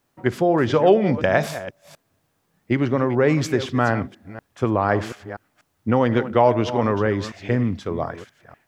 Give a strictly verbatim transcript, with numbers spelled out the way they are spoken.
before his own death, he was going to raise this man to life, knowing that God was going to raise him to life.